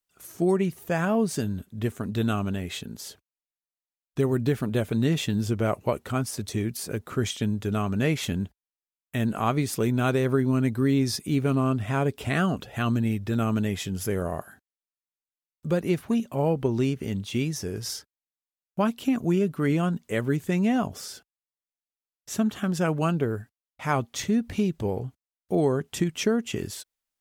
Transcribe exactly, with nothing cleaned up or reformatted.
forty thousand different denominations. There were different definitions about what constitutes a Christian denomination, and obviously not everyone agrees even on how to count how many denominations there are. But if we all believe in Jesus, why can't we agree on everything else? Sometimes I wonder how two people or two churches